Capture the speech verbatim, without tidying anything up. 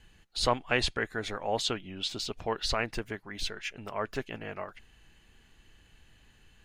Some icebreakers are also used to support scientific research in the Arctic and Antarctic.